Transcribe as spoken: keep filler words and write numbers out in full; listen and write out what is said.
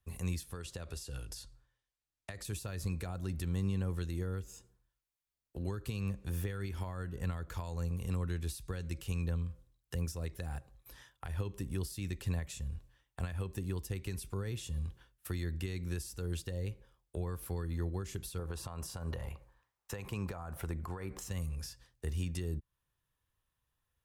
in these first episodes. Exercising godly dominion over the earth, working very hard in our calling in order to spread the kingdom, things like that. I hope that you'll see the connection, and I hope that you'll take inspiration for your gig this Thursday or for your worship service on Sunday, thanking God for the great things that he did